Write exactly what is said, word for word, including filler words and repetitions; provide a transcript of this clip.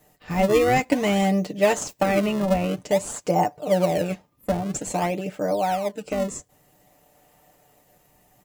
highly recommend just finding a way to step away from society for a while, because